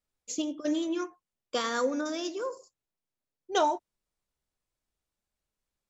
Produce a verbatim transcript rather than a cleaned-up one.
cinco niños, cada uno de ellos? No.